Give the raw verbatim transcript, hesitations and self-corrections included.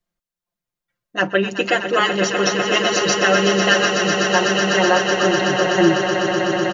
La política actual de exposiciones está orientada principalmente al arte contemporáneo.